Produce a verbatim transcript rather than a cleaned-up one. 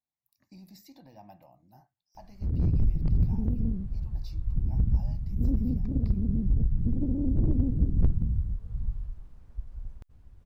Il vestito della Madonna ha delle pieghe verticali ed una cintura all'altezza dei fianchi.